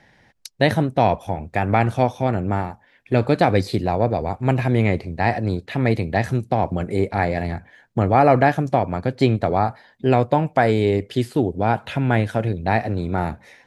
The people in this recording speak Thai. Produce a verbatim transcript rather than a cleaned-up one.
ได้คำตอบของการบ้านข้อข้อนั้นมาเราก็จะเอาไปคิดแล้วว่าแบบว่ามันทำยังไงถึงได้อันนี้ทำไมถึงได้คำตอบเหมือน เอ ไอ อไออะไรเงี้ยเหมือนว่าเราได้คำตอบมาก็จริงแต่ว่าเราต้องไปพิสูจน์ว่าทำไมเขาถึงได้อันนี้มา